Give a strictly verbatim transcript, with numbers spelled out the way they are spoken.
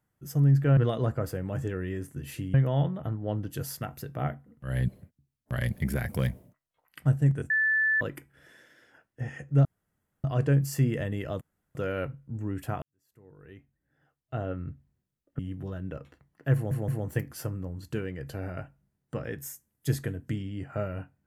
something's going. Like like I say, my theory is that she's going on, and Wanda just snaps it back. Right, right, exactly. I think that like that. I don't see any other route out of the story. Um, you will end up. Everyone, everyone thinks someone's doing it to her, but it's just going to be her